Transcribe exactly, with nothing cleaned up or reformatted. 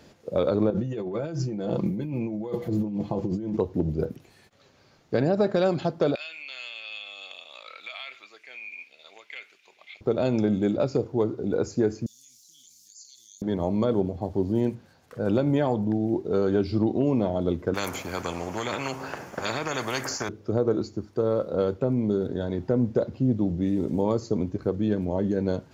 أغلبية وازنة من نواب حزب المحافظين تطلب ذلك. يعني هذا كلام حتى الآن لا أعرف إذا كان هو كاتب طبعا، حتى الآن للأسف هو السياسيين من عمال ومحافظين لم يعدوا يجرؤون على الكلام في هذا الموضوع، لأنه هذا البريكسيت هذا الاستفتاء تم يعني تم تأكيده بمواسم انتخابية معينة